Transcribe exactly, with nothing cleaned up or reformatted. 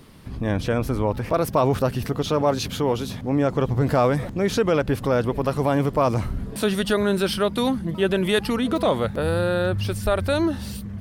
nie wiem, siedemset złotych. Parę spawów takich, tylko trzeba bardziej się przyłożyć, bo mi akurat popękały. No i szybę lepiej wklejać, bo po dachowaniu wypada. Coś wyciągnąć ze szrotu, jeden wieczór i gotowe. Eee, przed startem